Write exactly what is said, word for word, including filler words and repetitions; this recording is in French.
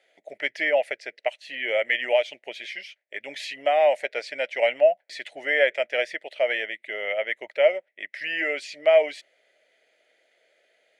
compléter en fait cette partie euh, amélioration de processus. Et donc Sigma, en fait, assez naturellement, s'est trouvé à être intéressé pour travailler avec, euh, avec Octave. Et puis euh, Sigma aussi